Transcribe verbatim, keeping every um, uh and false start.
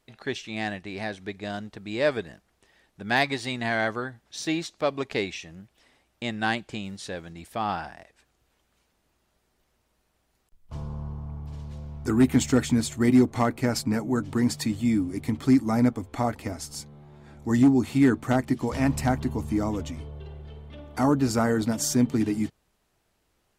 Christianity has begun to be evident. The magazine, however, ceased publication in nineteen seventy-five. The Reconstructionist Radio Podcast Network brings to you a complete lineup of podcasts where you will hear practical and tactical theology. Our desire is not simply that you